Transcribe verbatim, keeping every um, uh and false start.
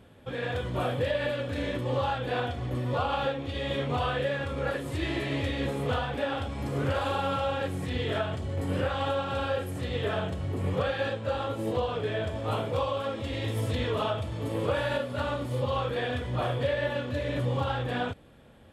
Победы пламя, поднимаем России знамя. Россия, Россия, в этом слове огонь и сила, в этом слове победы пламя.